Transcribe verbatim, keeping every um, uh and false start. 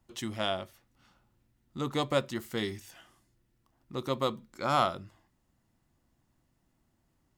what you have. Look up at your faith. Look up at God.